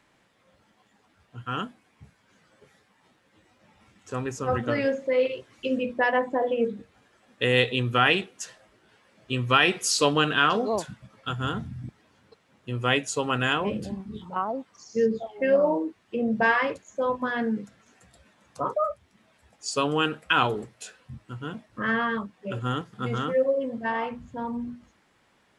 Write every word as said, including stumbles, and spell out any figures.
Uh-huh. Tell me some How regard. do you say invitar a salir? Uh, invite, invite someone out. Oh. Uh-huh. Invite someone out. Invite. You should invite someone. Someone out. Uh-huh. Ah, okay. Uh-huh. Uh-huh. You should invite some